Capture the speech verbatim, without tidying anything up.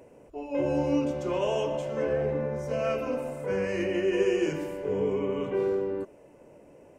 Old doctrines ever faithful.